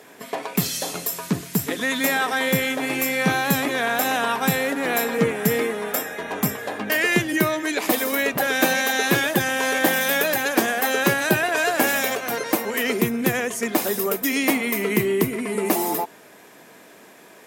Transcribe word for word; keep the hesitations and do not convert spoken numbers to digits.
يا ليل يا عيني يا عيني يا ليل اليوم الحلو ده وايه الناس الحلوة دي